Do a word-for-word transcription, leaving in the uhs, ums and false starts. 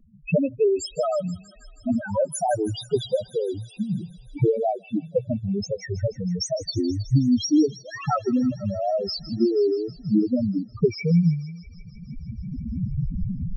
Timothy's um, from an outsider's perspective, you realize you put something with such a such a necessity. Do you see it happening as you're, you're going to be pushing